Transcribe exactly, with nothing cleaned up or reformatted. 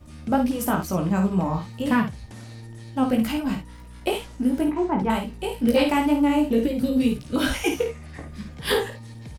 บางทีสับสนค่ะคุณหมอเอ๊ะเราเป็นไข้หวัดเอ๊ะหรือเป็นไข้หวัดใหญ่เอ๊ะหรืออาการยังไงหรือเป็นโควิด